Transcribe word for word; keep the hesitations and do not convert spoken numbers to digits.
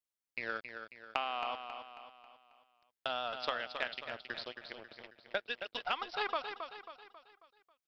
Here, here, here. Uh, uh, sorry, I'm catching up here. So I'm gonna say about.